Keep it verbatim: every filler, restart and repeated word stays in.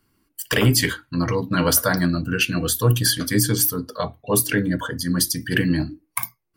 В-третьих, народное восстание на Ближнем Востоке свидетельствует об острой необходимости перемен.